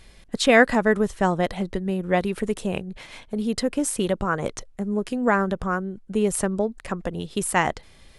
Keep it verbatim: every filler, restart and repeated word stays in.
A chair covered with velvet had been made ready for the king, and he took his seat upon it, and looking round upon the assembled company, he said,